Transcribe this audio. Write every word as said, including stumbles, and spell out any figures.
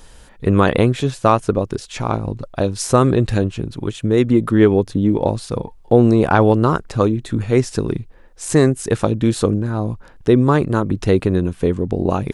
In my anxious thoughts about this child, I have some intentions which may be agreeable to you also, only I will not tell you too hastily, since, if I do so now, they might not be taken in a favorable light.